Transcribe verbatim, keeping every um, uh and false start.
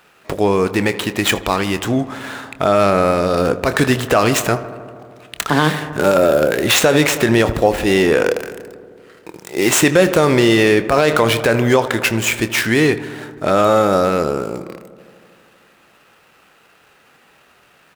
pour euh, des mecs qui étaient sur Paris et tout, euh, pas que des guitaristes. Hein. Uh-huh. Euh, et je savais que c'était le meilleur prof et euh, et c'est bête, hein, mais pareil quand j'étais à New York et que je me suis fait tuer. Euh,